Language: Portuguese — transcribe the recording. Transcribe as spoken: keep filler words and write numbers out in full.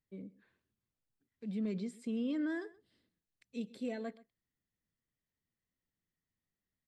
de medicina e que ela